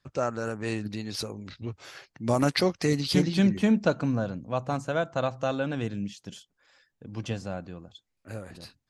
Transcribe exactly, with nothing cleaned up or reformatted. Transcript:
taraftarlara verildiğini savunmuştu. Bana çok tehlikeli Tüm tüm geliyor. tüm takımların vatansever taraftarlarına verilmiştir bu ceza diyorlar hocam. Evet.